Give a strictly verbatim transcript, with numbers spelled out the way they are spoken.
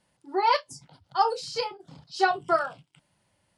Ripped Ocean Jumper.